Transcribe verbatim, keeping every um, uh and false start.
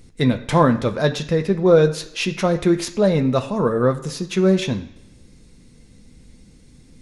In a torrent of agitated words, she tried to explain the horror of the situation.